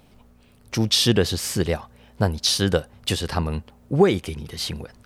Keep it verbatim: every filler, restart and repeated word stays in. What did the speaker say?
猪吃的是饲料，那你吃的就是他们喂给你的新闻。